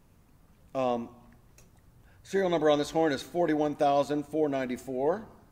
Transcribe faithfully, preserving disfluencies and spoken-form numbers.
Um, serial number on this horn is forty-one thousand four hundred ninety-four.